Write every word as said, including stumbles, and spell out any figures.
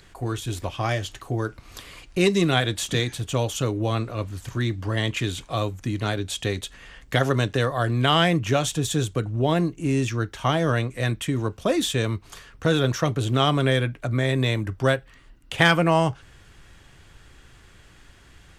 of course, is the highest court in the United States. It's also one of the three branches of the United States government. There are nine justices, but one is retiring. And to replace him, President Trump has nominated a man named Brett Kavanaugh.